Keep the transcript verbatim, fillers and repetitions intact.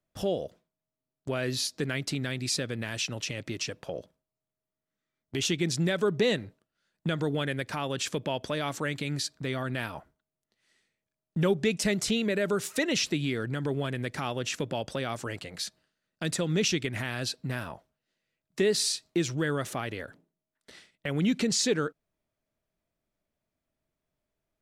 poll was the nineteen ninety-seven National Championship poll. Michigan's never been number one in the college football playoff rankings. They are now. No Big Ten team had ever finished the year number one in the college football playoff rankings until Michigan has now. This is rarefied air. And when you consider